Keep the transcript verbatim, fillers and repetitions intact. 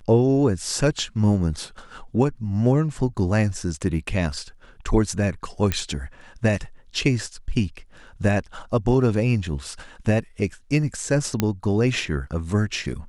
Oh, at such moments, what mournful glances did he cast towards that cloister, that chaste peak, that abode of angels, that inaccessible glacier of virtue,